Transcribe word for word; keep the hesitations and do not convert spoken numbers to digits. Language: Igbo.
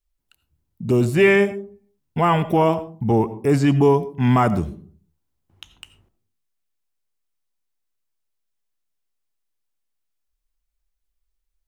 Dozie Nwankwọ bụ ezigbo mmadụ.